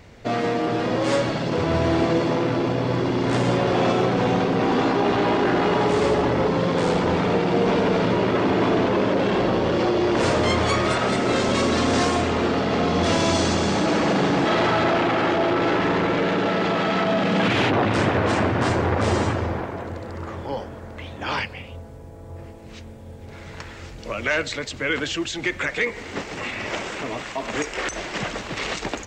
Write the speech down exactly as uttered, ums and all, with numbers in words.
Lads, let's bury the chutes and get cracking. Come on, up with it.